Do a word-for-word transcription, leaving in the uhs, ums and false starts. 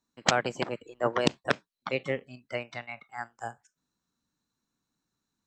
participate in the web, the better in the internet and the